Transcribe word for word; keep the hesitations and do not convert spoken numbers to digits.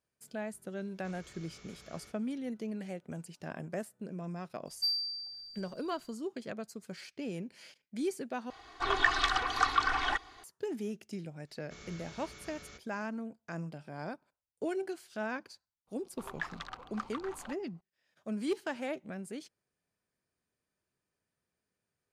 Dienstleisterin dann natürlich nicht. Aus Familiendingen hält man sich da am besten immer mal raus. Noch immer versuche ich aber zu verstehen, wie es überhaupt bewegt, die Leute in der Hochzeitsplanung anderer ungefragt rumzufuschen. Um Himmels Willen. Und wie verhält man sich,